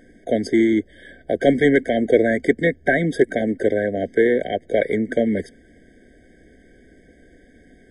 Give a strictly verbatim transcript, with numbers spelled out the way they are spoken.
कौन सी कंपनी में काम कर रहे हैं, कितने टाइम से काम कर रहे हैं वहाँ पे, आपका इनकम